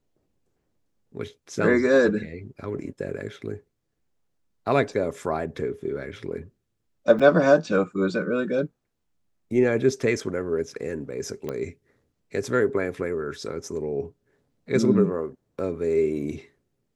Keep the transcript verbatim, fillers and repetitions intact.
which Very sounds good. okay. I would eat that actually. I like uh, fried tofu actually. I've never had tofu. Is that really good? You know, it just tastes whatever it's in basically. It's very bland flavor, so it's a little, it's a little Mm, bit of a, of a